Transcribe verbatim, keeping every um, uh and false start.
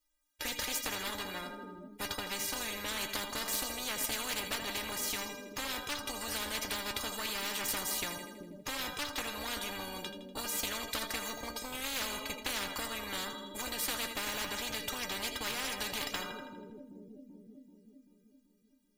Plus triste le lendemain. Votre vaisseau humain est encore soumis à ces hauts et les bas de l'émotion. Peu importe où vous en êtes dans votre voyage ascension. Peu importe le moins du monde. Aussi longtemps que vous continuez à occuper un corps humain, vous ne serez pas à l'abri de touches de nettoyage de Géa.